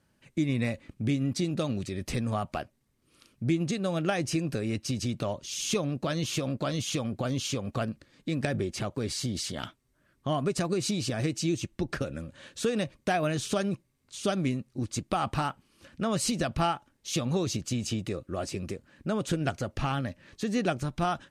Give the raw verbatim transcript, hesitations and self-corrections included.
因为呢，民进党有一个天花板，民进党的赖清德的支持度上悬、上悬、上悬、上悬，应该未超过四成。哦，要超过四成，迄只有是不可能。所以呢，台湾的选选民有一百趴，那么四十趴上好是支持着赖清德，那么剩六十趴呢？所以这六十趴